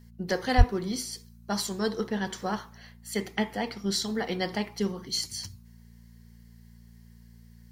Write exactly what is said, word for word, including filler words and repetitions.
D'après la police, par son mode opératoire, cette attaque ressemble à une attaque terroriste.